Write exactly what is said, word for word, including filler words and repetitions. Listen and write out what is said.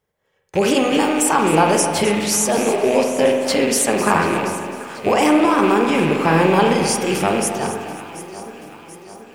På himlen samlades tusen och åter tusen stjärnor, och en och annan julstjärna lyste i fönstren.